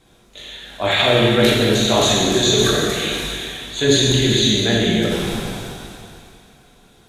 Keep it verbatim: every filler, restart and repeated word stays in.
I highly recommend starting with this approach, since it gives you many